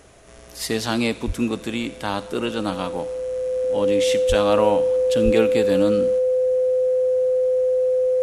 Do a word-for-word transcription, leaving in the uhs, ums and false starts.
세상에 붙은 것들이 다 떨어져 나가고 오직 십자가로 정결케 되는